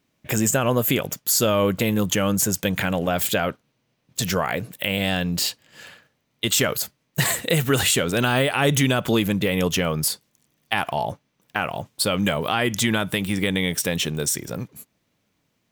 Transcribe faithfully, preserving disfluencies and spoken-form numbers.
because he's not on the field. So Daniel Jones has been kind of left out to dry, and it shows. It really shows. And I, I do not believe in Daniel Jones at all, at all. So no, I do not think he's getting an extension this season.